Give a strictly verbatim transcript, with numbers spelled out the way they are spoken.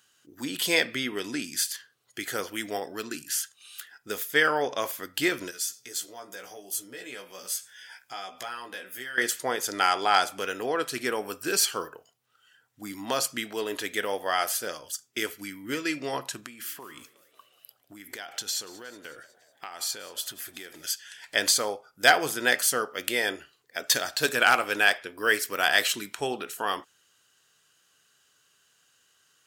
We can't be released because we won't release. The Pharaoh of forgiveness is one that holds many of us uh, bound at various points in our lives. But in order to get over this hurdle, we must be willing to get over ourselves. If we really want to be free, we've got to surrender ourselves to forgiveness. And so that was an excerpt. Again, I, t- I took it out of An Act of Grace, but I actually pulled it from